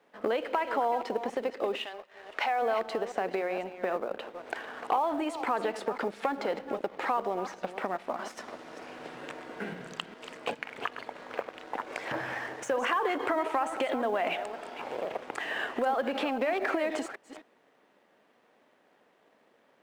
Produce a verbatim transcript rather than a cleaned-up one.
Lake Baikal to the Pacific Ocean, parallel to the Siberian Railroad. All of these projects were confronted with the problems of permafrost. So how did permafrost get in the way? Well, it became very clear to